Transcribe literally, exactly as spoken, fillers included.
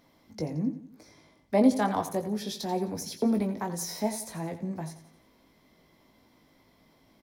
Denn wenn ich dann aus der Dusche steige, muss ich unbedingt alles festhalten, was